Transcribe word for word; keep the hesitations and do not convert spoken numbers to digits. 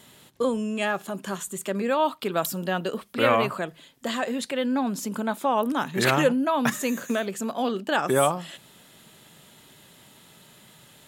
unga, fantastiska mirakel, va, som du ändå upplever ja. dig själv. Det här, hur ska det någonsin kunna falna? Hur ska ja. det någonsin kunna liksom åldras? Ja.